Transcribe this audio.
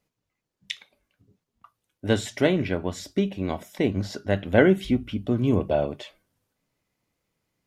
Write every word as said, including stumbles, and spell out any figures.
The stranger was speaking of things that very few people knew about.